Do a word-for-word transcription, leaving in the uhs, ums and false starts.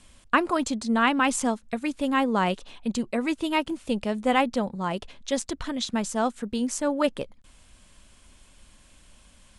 I'm going to deny myself everything I like and do everything I can think of that I don't like just to punish myself for being so wicked.